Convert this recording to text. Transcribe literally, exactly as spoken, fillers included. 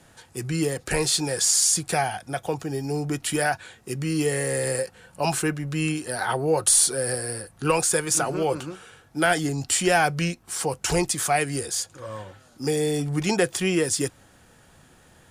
ebi eh, pensioners sika na company no betua ebi eh omfre bibi eh, awards eh, long service mm-hmm, award mm-hmm. na yentua bi for twenty-five years. Wow. Me within the three years yet